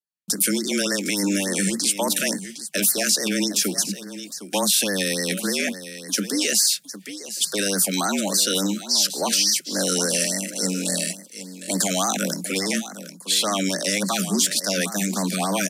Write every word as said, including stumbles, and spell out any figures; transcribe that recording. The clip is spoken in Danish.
til familiemedlem i en øh, hyggelig sportsgren, halvfjerds elleve ni tusind. Vores øh, kollega Tobias spillede for mange år siden squash med øh, en, øh, en kammerat eller en kollega, som øh, jeg kan bare huske stadigvæk, da han kom på arbejde.